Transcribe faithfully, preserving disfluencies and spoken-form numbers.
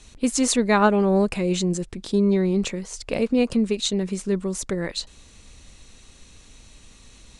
His disregard on all occasions of pecuniary interest gave me a conviction of his liberal spirit.